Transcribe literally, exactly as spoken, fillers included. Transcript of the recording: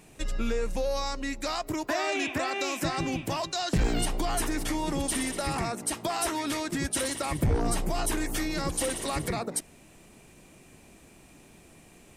Levou a amiga pro baile pra dançar no pau da gente. Quarto escuro, vida rasa, barulho de trem da porra. Patricinha foi flagrada.